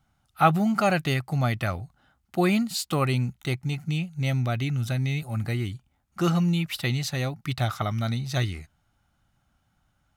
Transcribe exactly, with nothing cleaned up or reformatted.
आबुं karate कुमाइटआव point स्क'रिं टेकनिकनि नेमबादि नुजानायनि अनगायै गोहोमनि फिथायनि सायाव बिथा खालामनानै जायो।